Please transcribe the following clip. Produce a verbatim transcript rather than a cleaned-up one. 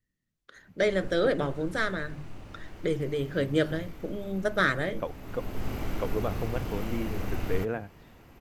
Đây là tớ phải bỏ vốn ra mà, để để, để khởi nghiệp đấy cũng vất vả đấy. Cậu cậu cậu cứ bảo không mất vốn đi, thực tế là